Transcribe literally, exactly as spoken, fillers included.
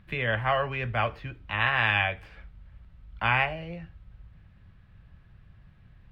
Fear, how are we about to act? I